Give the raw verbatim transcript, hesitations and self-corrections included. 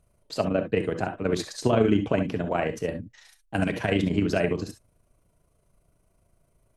some of their bigger attacks, but they were slowly plinking away at him. And then occasionally he was able to